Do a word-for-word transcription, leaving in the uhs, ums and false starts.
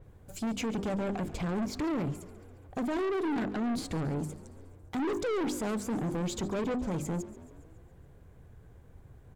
future together of telling stories, evaluating our own stories, and lifting ourselves and others to greater places